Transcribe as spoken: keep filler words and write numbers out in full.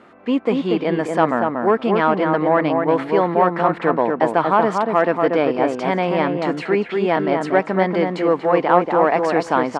Beat the heat in the summer. Working out in the morning will feel more comfortable, as the hottest part of the day is ten A M to three P M It's recommended to avoid outdoor exercise